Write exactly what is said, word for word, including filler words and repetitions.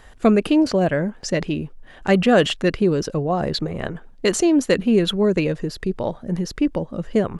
"From the king's letter," said he, "I judged that he was a wise man. It seems that he is worthy of his people, and his people of him.